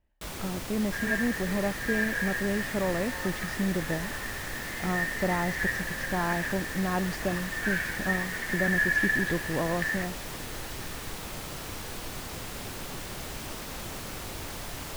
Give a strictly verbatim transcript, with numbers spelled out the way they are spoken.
Ty nesmírný požadavky na tu jejich roli v současné době, která je specifická jako nárůstem těch kybernetických útoků a vlastně